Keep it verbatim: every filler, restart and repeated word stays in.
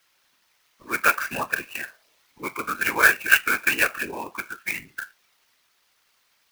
Вы так смотрите. Вы подозреваете, что это я приволок этот веник.